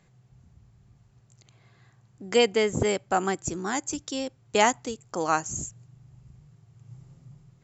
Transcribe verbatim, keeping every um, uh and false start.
гдз по математике пятый класс